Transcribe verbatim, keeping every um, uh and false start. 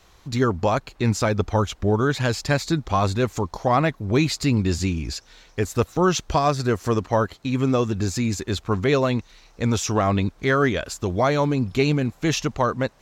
deer buck inside the park's borders has tested positive for chronic wasting disease. It's the first positive for the park, even though the disease is prevailing in the surrounding areas. The Wyoming Game and Fish Department